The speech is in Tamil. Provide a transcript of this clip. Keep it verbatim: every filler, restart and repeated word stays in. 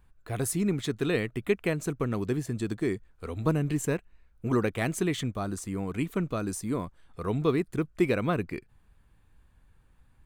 கடைசி நிமிஷத்துல டிக்கெட் கேன்ஸல் பண்ண உதவி செஞ்சதுக்கு ரொம்ப நன்றி சார். உங்களோட கேன்சலேஷன் பாலிசியும் ரீஃபண்ட் பாலிசியும் ரொம்பவே திருப்திகரமா இருக்கு.